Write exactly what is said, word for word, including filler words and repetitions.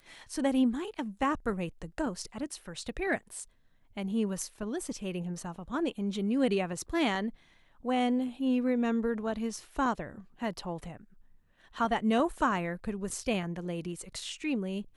so that he might evaporate the ghost at its first appearance, and he was felicitating himself upon the ingenuity of his plan when he remembered what his father had told him, how that no fire could withstand the lady's extremely